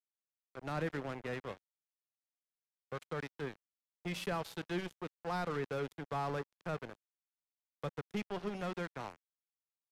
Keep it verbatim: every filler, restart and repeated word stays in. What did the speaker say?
But not everyone gave up. Verse thirty-two. He shall seduce with flattery those who violate the covenant. But the people who know their God